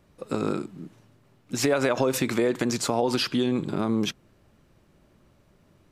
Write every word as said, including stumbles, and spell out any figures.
äh, sehr, sehr häufig wählt, wenn sie zu Hause spielen. Ähm, ich